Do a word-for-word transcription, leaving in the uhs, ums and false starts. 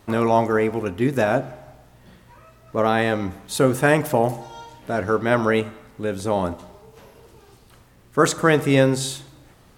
no longer able to do that, but I am so thankful that her memory lives on. First Corinthians